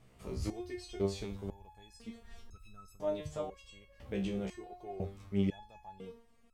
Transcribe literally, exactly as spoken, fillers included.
złotych, z czego z środków europejskich dofinansowanie w całości będzie wynosiło około miliarda. Pani